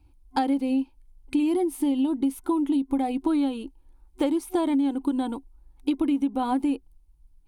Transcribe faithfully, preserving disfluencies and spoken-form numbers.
అరెరే! క్లియరెన్స్ సేల్‌లో డిస్కౌంట్లు ఇప్పుడు అయిపోయాయి. తెరుస్తారని అనుకున్నాను. ఇప్పుడు ఇది బాధే.